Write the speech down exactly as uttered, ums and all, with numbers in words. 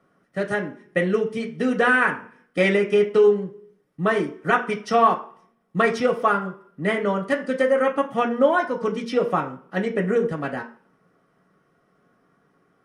ถ้าท่านเป็นลูกที่ดื้อด้านเกเรเกตุงไม่รับผิดชอบไม่เชื่อฟังแน่นอนท่านก็จะได้รับพระพรน้อยกว่าคนที่เชื่อฟังอันนี้เป็นเรื่องธรรมดา